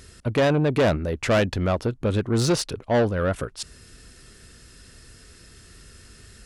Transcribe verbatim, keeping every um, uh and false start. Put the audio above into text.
Again and again they tried to melt it, but it resisted all their efforts.